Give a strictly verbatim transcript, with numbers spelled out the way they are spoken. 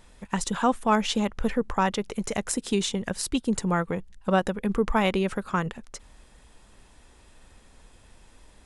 as to how far she had put her project into execution of speaking to Margaret about the impropriety of her conduct.